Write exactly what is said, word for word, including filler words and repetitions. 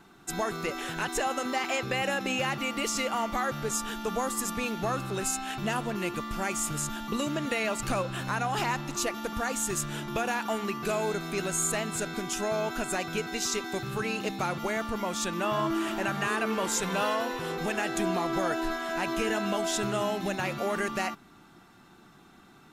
It's worth it. I tell them that it better be. I did this shit on purpose. The worst is being worthless. Now a nigga priceless. Bloomingdale's coat. I don't have to check the prices, but I only go to feel a sense of control. Cause I get this shit for free if I wear promotional. And I'm not emotional when I do my work. I get emotional when I order that